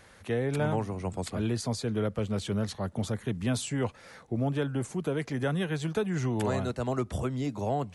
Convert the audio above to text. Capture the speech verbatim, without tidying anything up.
Bonjour Jean-François. L'essentiel de la page nationale sera consacré bien sûr au mondial de foot avec les derniers résultats du jour. Oui, notamment le premier grand